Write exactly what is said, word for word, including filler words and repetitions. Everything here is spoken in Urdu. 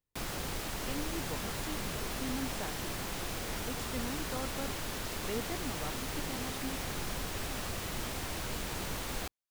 ان میں بہت سی فکری منصاتی اجتماعی طور پر بہتر مواقع کی تلاش میں